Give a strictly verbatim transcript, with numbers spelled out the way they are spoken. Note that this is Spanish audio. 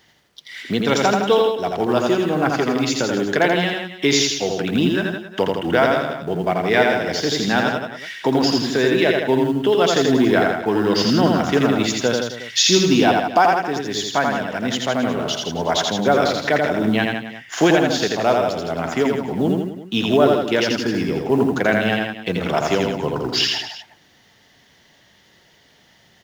Mientras tanto, la población no nacionalista de Ucrania es oprimida, torturada, bombardeada y asesinada, como sucedería con toda seguridad con los no nacionalistas si un día partes de España tan españolas como Vascongadas y Cataluña fueran separadas de la nación común, igual que ha sucedido con Ucrania en relación con Rusia.